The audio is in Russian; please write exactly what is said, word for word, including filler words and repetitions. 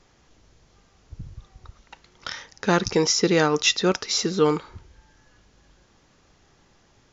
каркин сериал четвертый сезон